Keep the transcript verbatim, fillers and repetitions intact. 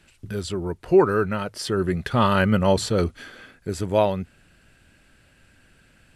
as a reporter, not serving time, and also as a volunteer.